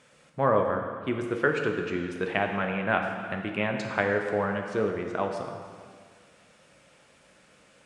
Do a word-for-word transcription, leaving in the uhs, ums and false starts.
Moreover, he was the first of the Jews that had money enough, and began to hire foreign auxiliaries also.